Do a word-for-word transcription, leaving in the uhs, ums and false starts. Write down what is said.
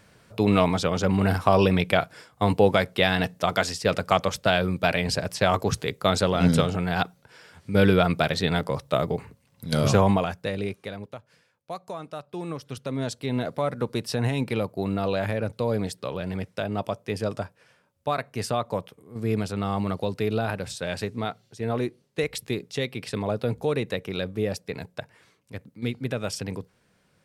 tunnelma, se on semmoinen halli, mikä ampuu kaikki äänet takaisin sieltä katosta ja ympäriinsä, että se akustiikka on sellainen, mm. että se on sellainen mölyämpäri siinä kohtaa, kun, kun se homma lähtee liikkeelle, mutta pakko antaa tunnustusta myöskin Pardubitsen henkilökunnalle ja heidän toimistolle, nimittäin napattiin sieltä parkkisakot viimeisenä aamuna, kun oltiin lähdössä ja sitten mä, siinä oli teksti tsekiksi ja mä laitoin Koditekille viestin, että, että mit, mitä tässä niinku